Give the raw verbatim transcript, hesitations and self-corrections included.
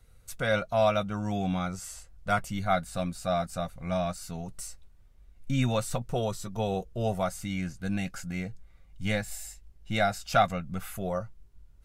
spell all of the rumors that he had some sorts of lawsuit. He was supposed to go overseas the next day. Yes, he has traveled before.